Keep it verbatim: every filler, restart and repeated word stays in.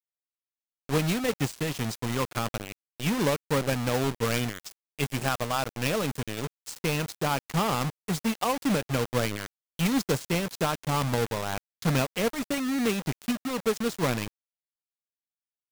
When you make decisions for your company, you look for the no-brainers. If you have a lot of mailing to do, Stamps dot com is the ultimate no-brainer. Use the Stamps dot com mobile app to mail everything you need to keep your business running.